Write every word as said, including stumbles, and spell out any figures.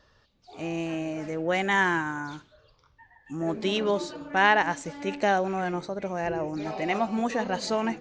eh, de buenos motivos para asistir cada uno de nosotros hoy a la urna. Tenemos muchas razones